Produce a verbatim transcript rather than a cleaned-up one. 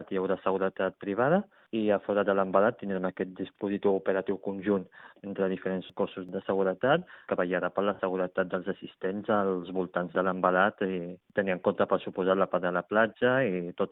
hi haurà seguretat privada i a fora de l'envelat tindrem aquest dispositiu operatiu conjunt entre diferents cossos de seguretat que vetllarà per la seguretat dels assistents als voltants de l'envelat i tenir en compte, per suposat, la part de la platja i tot